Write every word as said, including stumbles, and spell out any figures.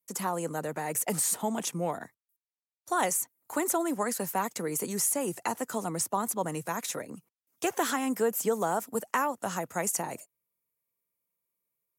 Italian leather bags, and so much more. Plus, Quince only works with factories that use safe, ethical, and responsible manufacturing. Get the high-end goods you'll love without the high price tag.